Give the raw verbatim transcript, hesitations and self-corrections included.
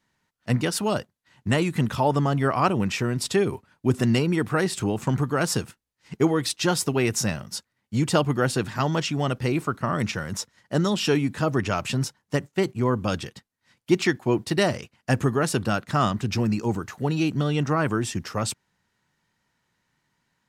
And guess what? Now you can call them on your auto insurance too with the Name Your Price tool from Progressive. It works just the way it sounds. You tell Progressive how much you want to pay for car insurance, and they'll show you coverage options that fit your budget. Get your quote today at Progressive dot com to join the over twenty-eight million drivers who trust